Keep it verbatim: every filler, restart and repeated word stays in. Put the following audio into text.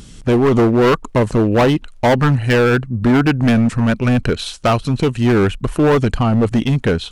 They were the work of the white, auburn-haired, bearded men from Atlantis, thousands of years before the time of the Incas.